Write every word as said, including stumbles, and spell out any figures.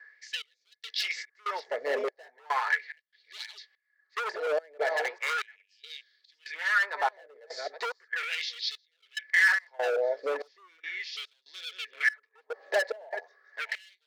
She's steals from him with that lie. She wasn't lying about having AIDS. She was lying about having a stupid relationship with an asshole when she was a little bit mad. That's all. Okay?